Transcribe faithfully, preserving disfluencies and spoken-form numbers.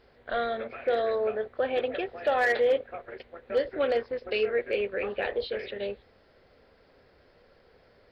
Um, so let's go ahead and get started. This one is his favorite favorite. He got this yesterday.